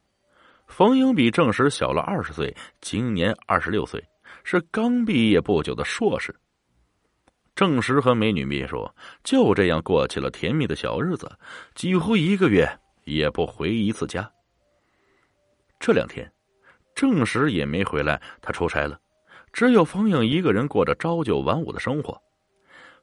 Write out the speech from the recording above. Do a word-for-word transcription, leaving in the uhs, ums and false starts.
冯英比郑石小了二十岁，今年二十六岁，是刚毕业不久的硕士。郑石和美女秘书就这样过起了甜蜜的小日子，几乎一个月也不回一次家。这两天郑石也没回来，他出差了，只有冯颖一个人过着朝九晚五的生活。